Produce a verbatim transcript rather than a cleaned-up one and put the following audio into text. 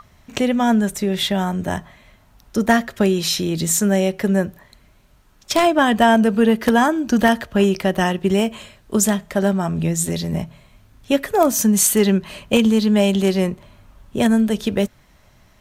Dertlerimi anlatıyor şu anda. Dudak payı şiiri Suna Yakın'ın. Çay bardağında bırakılan dudak payı kadar bile uzak kalamam gözlerine. Yakın olsun isterim ellerime ellerin, yanındaki bet